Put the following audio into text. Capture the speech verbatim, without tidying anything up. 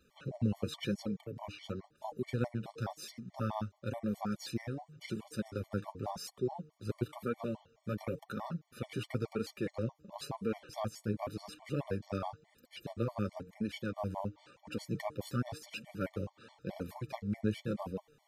Rozszerzam orientacji na renowację zwróconego blasku zabytkowego nagrobka Franciszka Deperskiego, osoby zacnej bardzo zasłużonej dla Śniadowa, gminy Śniadowo, uczestnika powstania styczniowego, wójta gminy Śniadowo.